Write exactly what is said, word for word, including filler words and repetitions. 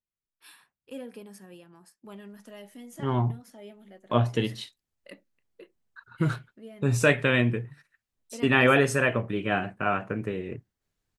Era el que no sabíamos. Bueno, en nuestra defensa No, no sabíamos la traducción. ostrich. Bien. Exactamente. Sí, ¿Eran no, igual esa esas? era complicada, estaba bastante.